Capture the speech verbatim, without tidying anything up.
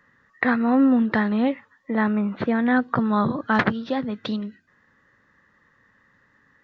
Ramón Muntaner la menciona como gavilla de Tin.